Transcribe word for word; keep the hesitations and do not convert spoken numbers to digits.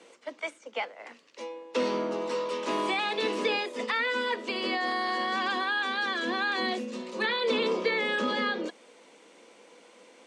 Let's put this together. Sentences obvious, running through.